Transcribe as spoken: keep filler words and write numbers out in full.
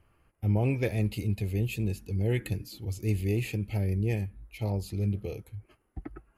Among the anti-interventionist Americans was aviation pioneer Charles Lindbergh.